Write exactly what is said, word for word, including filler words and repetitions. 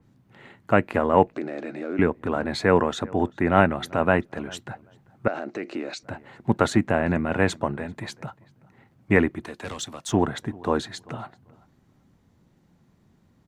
Kaikkialla oppineiden ja ylioppilaiden seuroissa puhuttiin ainoastaan väittelystä, vähän tekijästä, mutta sitä enemmän respondentista. Mielipiteet erosivat suuresti toisistaan.